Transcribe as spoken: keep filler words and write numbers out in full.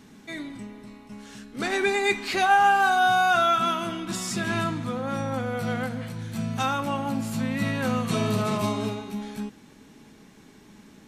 Maybe come December, I won't feel alone.